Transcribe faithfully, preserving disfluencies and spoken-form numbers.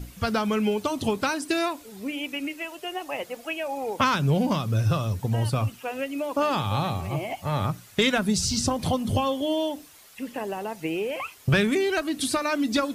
Madame, le montant trop tard, cette heure? Oui, mais je vais vous donner, ouais, débrouillez haut. Ah non, ah, ben, euh, comment ça? Ah, ah, ah, ah. Et il avait six cent trente-trois euros. Tout ça là, l'avait? Ben oui, il avait tout ça là, midi à